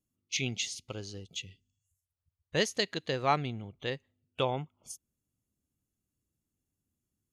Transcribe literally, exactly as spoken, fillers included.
cincisprezece. Peste câteva minute, Tom